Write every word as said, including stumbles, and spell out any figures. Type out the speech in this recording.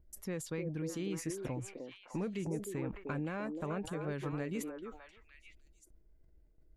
своих друзей и сестру. Мы близнецы. Она талантливая журналистка.